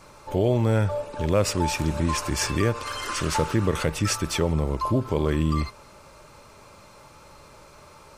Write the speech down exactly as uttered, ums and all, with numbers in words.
Полная, лиласовый серебристый свет с высоты бархатисто-темного купола и...